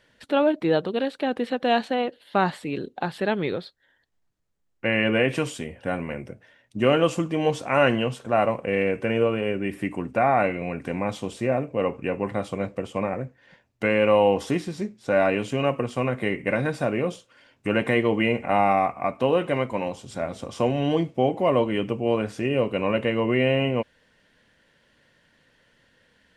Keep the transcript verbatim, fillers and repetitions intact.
extrovertida, ¿tú crees que a ti se te hace fácil hacer amigos? Eh, de hecho, sí, realmente. Yo en los últimos años, claro, eh, he tenido de- dificultad con el tema social, pero ya por razones personales. Pero sí, sí, sí. O sea, yo soy una persona que, gracias a Dios, yo le caigo bien a, a todo el que me conoce. O sea, so- son muy pocos a lo que yo te puedo decir o que no le caigo bien.